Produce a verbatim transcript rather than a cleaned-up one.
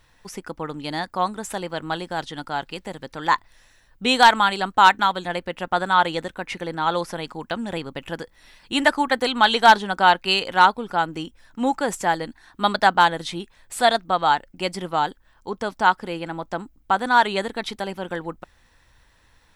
யோசிக்கப்படும் என காங்கிரஸ் தலைவர் மல்லிகார்ஜுன கார்கே தெரிவித்துள்ளார். பீகார் மாநிலம் பாட்னாவில் நடைபெற்ற பதினாறு எதிர்க்கட்சிகளின் ஆலோசனைக் கூட்டம் நிறைவு பெற்றது. இந்த கூட்டத்தில் மல்லிகார்ஜுன கார்கே, ராகுல் காந்தி, மு க ஸ்டாலின், மமதா பானர்ஜி, சரத் பவார், கெஜ்ரிவால், உத்தவ் தாக்கரே என மொத்தம் பதினாறு எதிர்க்கட்சித் தலைவர்கள் உட்பட